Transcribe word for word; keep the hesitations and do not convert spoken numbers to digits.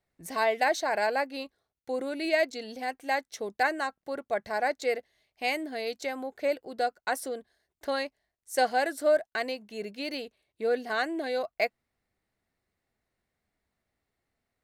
झाल्डा शारालागीं पुरुलिया जिल्ह्यांतल्या छोटा नागपूर पठाराचेर हे न्हंयेचें मुखेल उदक आसून थंय सहरझोर आनी गिरगिरी ह्यो ल्हान न्हंयो एकठांय